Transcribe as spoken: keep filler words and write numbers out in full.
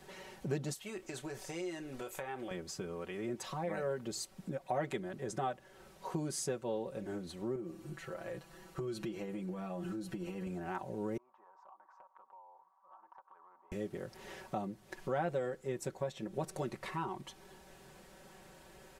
The dispute is within the family of civility. The entire right. dis the argument is not who's civil and who's rude, right? Who's behaving well and who's behaving in an outrageous, unacceptable, unacceptably rude behavior. Um, rather, it's a question of what's going to count.